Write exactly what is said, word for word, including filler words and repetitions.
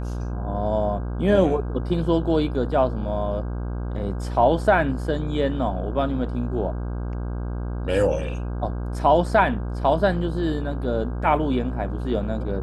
哦，因为我我听说过一个叫什么，诶，潮汕生腌哦，我不知道你有没有听过。没有哎、哦，潮汕，潮汕就是那个大陆沿海不是有那个